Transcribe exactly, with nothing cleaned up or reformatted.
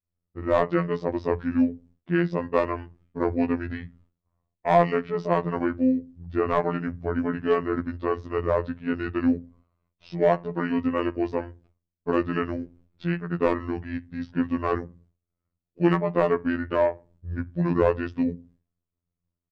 రాజ్యాంగ సభ సభ్యులు కె సంతానం ప్రబోధమిది. ఆ లక్ష్య సాధన వైపు జనావళిని వడివడిగా నడిపించాల్సిన రాజకీయ నేతలు స్వార్థ ప్రయోజనాల కోసం ప్రజలను చీకటి దారిలోకి తీసుకెళ్తున్నారు. కులమతాల పేరిట నిప్పులు రాజేస్తూ